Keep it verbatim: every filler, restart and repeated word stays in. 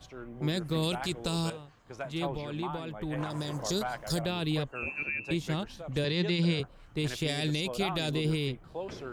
मैं गौर किया जे volleyball tournament च खिडारी अपनी शा डरे दे हे ते शैल नहीं खेडा दे हे।